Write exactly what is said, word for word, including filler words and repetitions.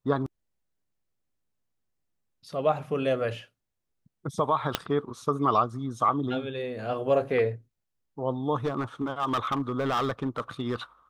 يعني صباح الفل يا باشا. صباح الخير أستاذنا العزيز، عامل إيه؟ عامل ايه؟ اخبارك ايه؟ والله أنا في نعمة الحمد لله، لعلك أنت بخير.